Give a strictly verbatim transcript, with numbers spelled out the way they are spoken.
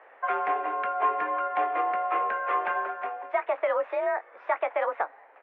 Cher Castelroussine, cher Castelroussin.